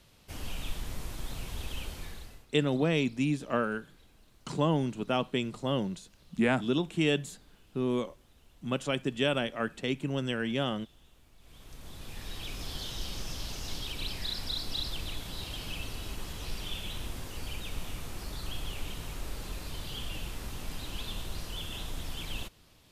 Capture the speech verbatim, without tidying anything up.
In a way, these are clones without being clones. Yeah. Little kids who, much like the Jedi, are taken when they're young.